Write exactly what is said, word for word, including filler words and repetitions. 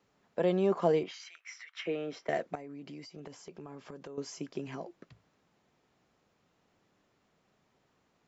But a new college seeks to change that by reducing the stigma for those seeking help.